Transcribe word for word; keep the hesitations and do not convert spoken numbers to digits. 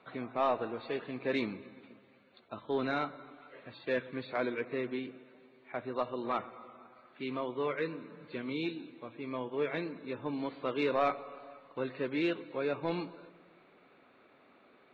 أخ فاضل وشيخ كريم، أخونا الشيخ مشعل العتيبي حفظه الله في موضوع جميل وفي موضوع يهم الصغير والكبير ويهم